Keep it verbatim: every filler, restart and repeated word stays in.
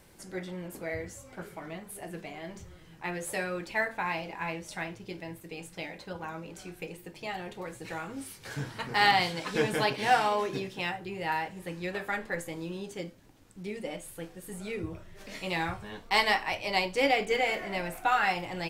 Bridget and Square's performance as a band. I was so terrified, I was trying to convince the bass player to allow me to face the piano towards the drums. And he was like, no, you can't do that. He's like, you're the front person, you need to do this, like this is you, you know. And I and I did, I did it, and it was fine. And like